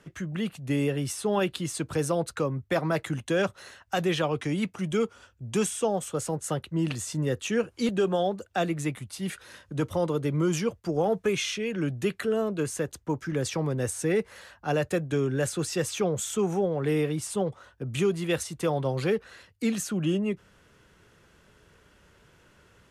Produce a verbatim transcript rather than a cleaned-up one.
République des Hérissons et qui se présente comme permaculteur, a déjà recueilli plus de deux cent soixante-cinq mille signatures. Il demande à l'exécutif de prendre des mesures pour empêcher le déclin de cette population menacée. À la tête de l'association Sauvons les Hérissons, biodiversité en danger, il souligne